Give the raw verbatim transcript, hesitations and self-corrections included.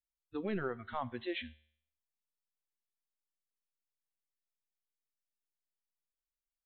The winner of a competition.